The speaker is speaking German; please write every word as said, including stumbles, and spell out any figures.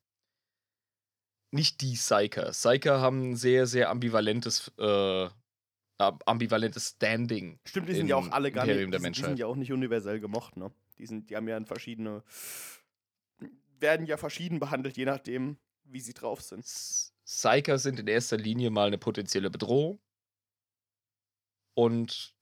Nicht die Psyker. Psyker haben ein sehr, sehr ambivalentes, äh, ambivalentes Standing. Stimmt, die sind ja auch alle gar nicht, die, die sind ja auch nicht universell gemocht, ne? Die sind, die haben ja verschiedene, werden ja verschieden behandelt, je nachdem, wie sie drauf sind. Psyker sind in erster Linie mal eine potenzielle Bedrohung und